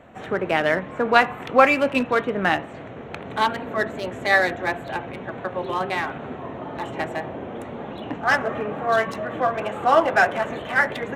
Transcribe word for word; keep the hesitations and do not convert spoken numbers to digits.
We're together. So what's what are you looking forward to the most? I'm looking forward to seeing Sarah dressed up in her purple ball gown as Tessa. I'm looking forward to performing a song about Tessa's characters.